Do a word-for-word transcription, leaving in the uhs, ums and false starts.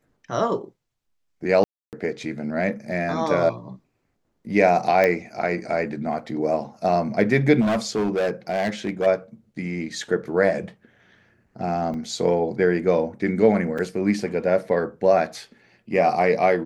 Oh. the elevator pitch even, right? And uh, Oh. yeah, I, I I did not do well. Um, I did good enough so that I actually got the script read. Um, so there you go. Didn't go anywhere, but at least I got that far. But yeah, I I